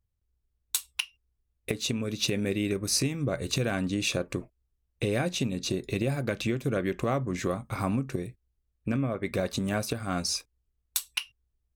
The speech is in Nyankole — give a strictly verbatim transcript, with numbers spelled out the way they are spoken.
Ekimuri kyemereire busimba eky'erangi ishatu, eya kinekye eri ahagati y'oturabyo twa bujwa aha mutwe n'amababi ga kinyaatsi ahansi.